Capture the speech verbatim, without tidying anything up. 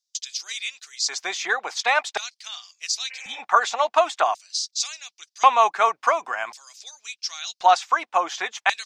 Rate increases this year with Stamps dot com. It's like your own personal post office. Sign up with promo code PROGRAM for a four-week trial plus free postage and a